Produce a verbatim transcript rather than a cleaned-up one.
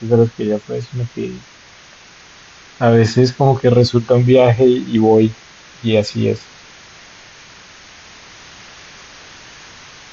de los que ya fue, sino que a veces como que resulta un viaje y voy, y así es.